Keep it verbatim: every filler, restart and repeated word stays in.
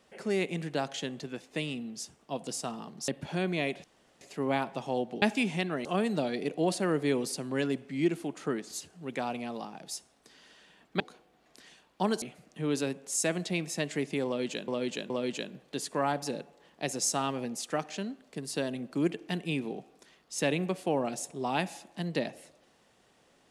Clear introduction to the themes of the Psalms. They permeate throughout the whole book. Matthew Henry's own, though, it also reveals some really beautiful truths regarding our lives. On its, who is a seventeenth century theologian, theologian, theologian, describes it as a psalm of instruction concerning good and evil, setting before us life and death,